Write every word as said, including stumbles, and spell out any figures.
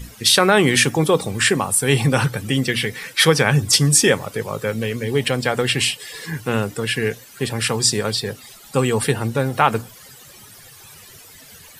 相当于是工作同事嘛，所以呢，肯定就是说起来很亲切嘛，对吧？对，每每位专家都是，嗯、呃，都是非常熟悉，而且都有非常大的